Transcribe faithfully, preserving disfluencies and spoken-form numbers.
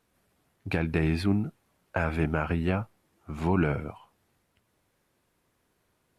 Galdeazun, Ave Maria, voleurs.